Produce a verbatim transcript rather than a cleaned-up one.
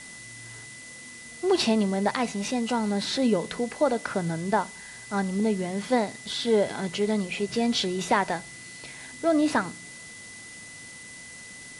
目前你们的爱情现状呢是有突破的可能的啊，你们的缘分是呃值得你去坚持一下的。若你想